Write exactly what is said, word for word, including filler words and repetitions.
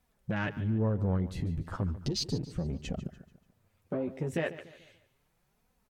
that you are going to become distant from each other. Right, because that